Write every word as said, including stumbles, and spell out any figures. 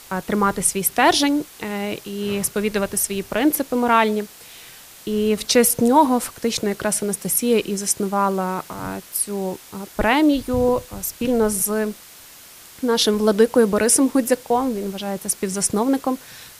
тримати свій стержень і сповідувати свої принципи моральні. І в честь нього фактично якраз Анастасія і заснувала цю премію спільно з нашим владикою Борисом Гудзяком, він вважається співзасновником